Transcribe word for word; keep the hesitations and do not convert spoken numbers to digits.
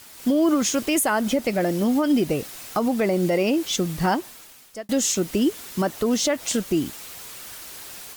ಮೂರು ಶ್ರುತಿ ಸಾಧ್ಯತೆಗಳನ್ನು ಹೊಂದಿದೆ. ಅವುಗಳೆಂದರೆ ಶುದ್ಧ, ಚತುಶ್ರುತಿ ಮತ್ತು ಷಟ್ಶ್ರುತಿ.